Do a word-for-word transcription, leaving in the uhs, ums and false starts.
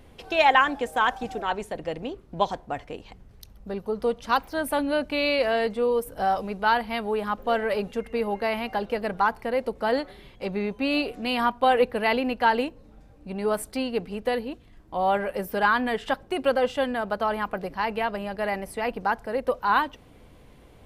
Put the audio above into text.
के ऐलान के साथ ये चुनावी सरगर्मी बहुत बढ़ गई है। बिल्कुल, तो छात्र संघ के जो उम्मीदवार हैं वो यहाँ पर एकजुट भी हो गए हैं। कल की अगर बात करें तो कल एबीवीपी ने यहाँ पर एक रैली निकाली यूनिवर्सिटी के भीतर ही, और इस दौरान शक्ति प्रदर्शन बतौर यहाँ पर दिखाया गया। वहीं अगर एनएसयूआई की बात करें तो आज